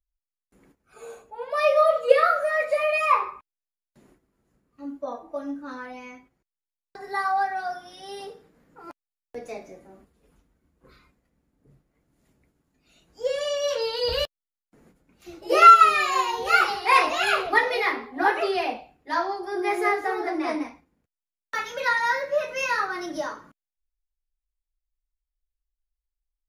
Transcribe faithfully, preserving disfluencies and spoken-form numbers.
Oh my God, ये गाजर है। हम पॉपकॉर्न खा रहे हैं। फ्लावर होगी। बचा जाता। ये ये ये वन मिनट नोट ये लावो को कैसा काम करना है। पानी मिलाना और फिर भी आवा नहीं गया।